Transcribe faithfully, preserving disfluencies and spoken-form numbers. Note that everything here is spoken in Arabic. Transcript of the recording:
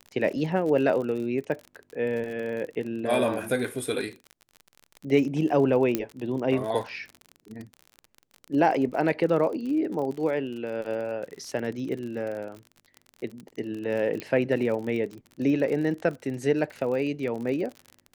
تلاقيها، ولا اولويتك آه ال اه لا محتاج الفلوس الاقيه. دي, دي الاولويه بدون اي اه نقاش؟ مم. لا، يبقى انا كده رايي موضوع ال- الصناديق ال- ال- ال- الفايده اليوميه دي. ليه؟ لان انت بتنزل لك فوائد يوميه